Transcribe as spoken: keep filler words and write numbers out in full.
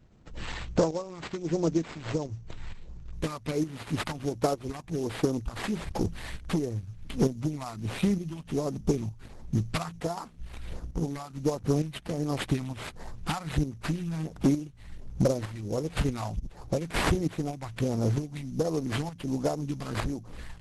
Então agora nós temos uma decisão para países que estão voltados lá para o Oceano Pacífico, que é, é de um lado Chile e do outro lado Peru. E para cá, para o lado do Atlântico, aí nós temos Argentina e Brasil. Olha que final, olha que semifinal bacana, jogo em Belo Horizonte, lugar onde o Brasil